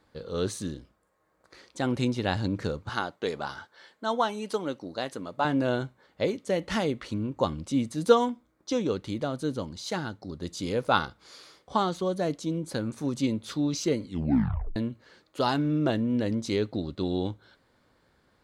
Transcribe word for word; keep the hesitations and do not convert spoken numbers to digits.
而死。这样听起来很可怕，对吧？那万一中了蛊该怎么办呢？诶，在《太平广记》之中就有提到这种下蛊的解法。话说在京城附近出现一位人专门能解蛊毒，